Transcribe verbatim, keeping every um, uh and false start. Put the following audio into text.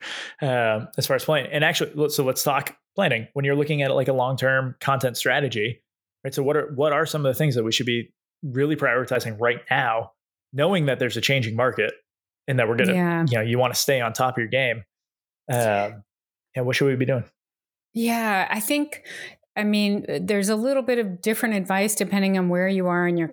uh, as far as planning. And actually, so let's talk planning. When you're looking at like a long-term content strategy, right? So what are what are some of the things that we should be really prioritizing right now, knowing that there's a changing market and that we're gonna, yeah. you know, you want to stay on top of your game. Um, and what should we be doing? Yeah, I think. I mean, there's a little bit of different advice depending on where you are in your